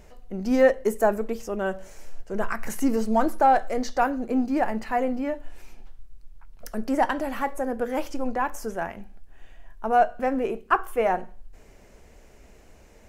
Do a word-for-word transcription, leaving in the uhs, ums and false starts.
In dir ist da wirklich so eine so ein aggressives Monster entstanden, in dir, ein Teil in dir. Und dieser Anteil hat seine Berechtigung, da zu sein. Aber wenn wir ihn abwehren,